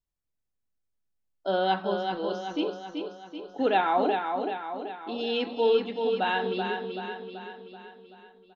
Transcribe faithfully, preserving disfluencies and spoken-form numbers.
ah, arroz doce, curau e bolo de fubá, milho.